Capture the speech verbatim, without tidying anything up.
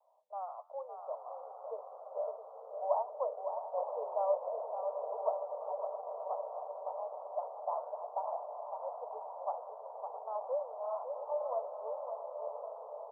那顾立雄是现职的国安会的退休退休的主管，还有主管，管安局长，大家当然也是不愉快，不愉快。那所以呢，蔡英文